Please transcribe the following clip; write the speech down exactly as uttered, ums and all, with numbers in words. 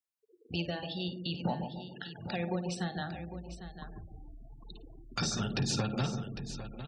Bidhaa hii ipo. Karibuni sana. Karibuni sana. Asante sana. Asante sana.